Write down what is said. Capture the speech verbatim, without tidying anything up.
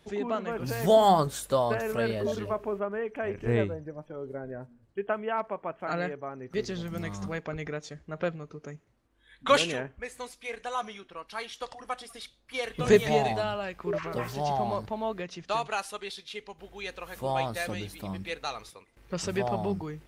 Wyjebane wąt stąd, frajerzy. Kurwa pozamykaj i tyle będzie waszego grania. Ty tam ja papacanie ale jebany. Wiecie, że wy no. Next Wipe'a nie gracie. Na pewno tutaj. Gościu, no my stąd spierdalamy jutro. Czaisz to kurwa, czy jesteś pierdolnięty? Wypierdalaj kurwa. To ci pomo pomogę ci w tym. Dobra, sobie jeszcze dzisiaj pobuguję trochę kurwa itemy i, i wypierdalam stąd. To sobie Wąt. pobuguj.